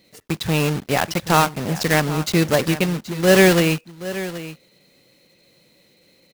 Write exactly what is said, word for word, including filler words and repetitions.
between yeah TikTok and Instagram and YouTube. Like you can literally literally